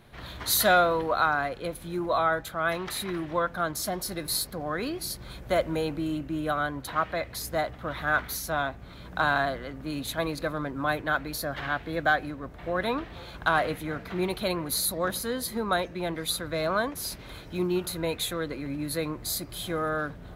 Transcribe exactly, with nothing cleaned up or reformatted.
So uh, if you are trying to work on sensitive stories that may be beyond topics that perhaps uh, uh, the Chinese government might not be so happy about you reporting, uh, if you're communicating with sources who might be under surveillance, you need to make sure that you're using secure